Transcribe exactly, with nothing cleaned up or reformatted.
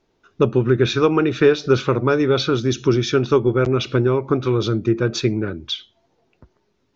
La publicació del manifest desfermà diverses disposicions del govern espanyol contra les entitats signants.